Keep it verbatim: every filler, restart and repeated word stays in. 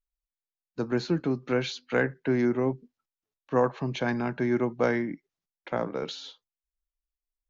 The bristle toothbrush spread to Europe, brought from China to Europe by travellers.